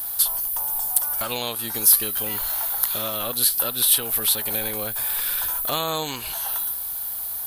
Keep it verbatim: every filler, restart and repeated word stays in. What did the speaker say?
I don't know if you can skip them. Uh, I'll just I'll just chill for a second anyway. Um,